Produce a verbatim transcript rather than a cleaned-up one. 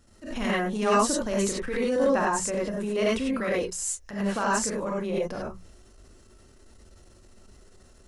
the pan, he also placed a pretty little basket of Velletri grapes and a flask of Orvieto.